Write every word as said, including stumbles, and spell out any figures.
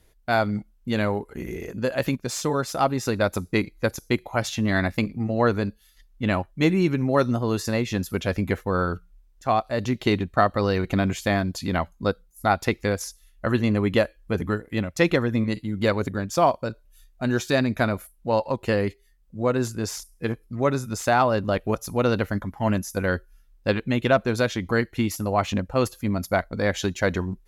um, you know, the, I think the source, obviously that's a big, that's a big question here. And I think more than, you know, maybe even more than the hallucinations, which I think if we're taught, educated properly, we can understand, you know, let's not take this, everything that we get with a, you know, take everything that you get with a grain of salt, but understanding kind of, well, okay, what is this, what is the salad? Like what's, what are the different components that are, that make it up? There was actually a great piece in the Washington Post a few months back where they actually tried to